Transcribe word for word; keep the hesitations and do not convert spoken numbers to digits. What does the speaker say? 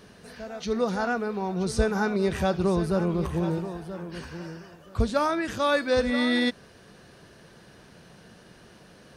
جلو حرم امام حسین هم یه خط روزه رو بخونه. کجا میخوای بری؟